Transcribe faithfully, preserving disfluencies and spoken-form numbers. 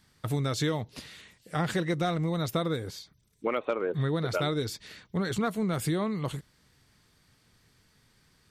La fundación. Ángel, ¿qué tal? Muy buenas tardes. Buenas tardes. Muy buenas tardes. Bueno, es una fundación